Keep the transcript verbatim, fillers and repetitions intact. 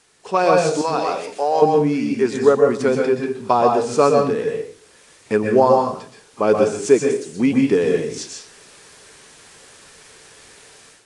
Class life, ennui is represented by the Sunday, and want by the six weekdays.